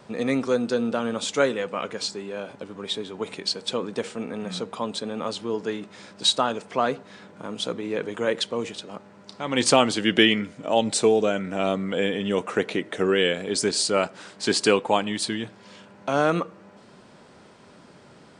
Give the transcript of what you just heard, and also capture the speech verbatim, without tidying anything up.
In England and down in Australia, but I guess the uh, everybody sees the wickets are totally different in the subcontinent, as will the the style of play. Um, so it'll be, it'll be a great exposure to that. How many times have you been on tour then um, in, in your cricket career? Is this uh, is this still quite new to you? Um,